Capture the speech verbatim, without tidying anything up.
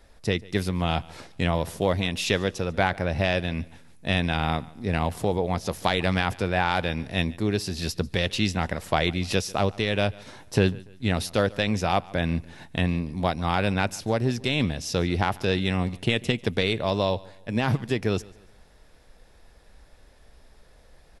Take, gives him a, you know, a forehand shiver to the back of the head, and and uh, you know, Forbort wants to fight him after that, and and Gudas is just a bitch. He's not going to fight. He's just out there to to you know stir things up and and whatnot, and that's what his game is. So you have to, you know, you can't take the bait. Although in that particular